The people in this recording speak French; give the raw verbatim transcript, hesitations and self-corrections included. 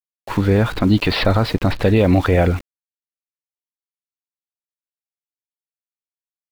Vancouver, tandis que Sarah s'est installée à Montréal.